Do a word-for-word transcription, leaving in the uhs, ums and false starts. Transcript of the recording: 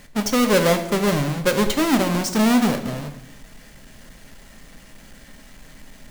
Matilda left the room, but returned almost immediately.